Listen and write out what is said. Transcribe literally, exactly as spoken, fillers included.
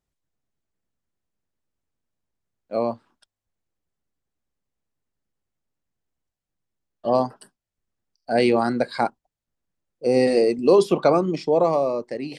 اه. اه. ايوه عندك حق. إيه، الاقصر كمان مشوارها تاريخي.